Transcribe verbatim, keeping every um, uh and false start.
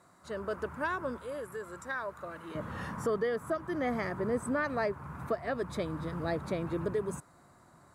But the problem is there's a tarot card here. So there's something that happened. It's not like forever changing, life changing, but there was